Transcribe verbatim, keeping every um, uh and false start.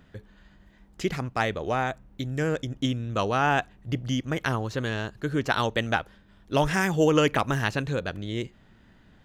ที่ทำไปแบบว่าอินเนอร์อินอินแบบว่าดิบๆไม่เอาใช่ไหมก็คือจะเอาเป็นแบบร้องไห้โฮเลยกลับมาหาฉันเถอะแบบนี้